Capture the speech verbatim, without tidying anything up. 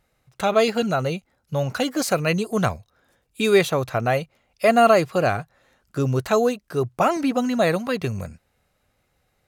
थाबाय होन्नानै नंखाय गोसारनायनि उनाव इउ एस आव थानाय एन आर आइफोरा गोमोथावै गोबां बिबांनि मायरं बायदोंमोन।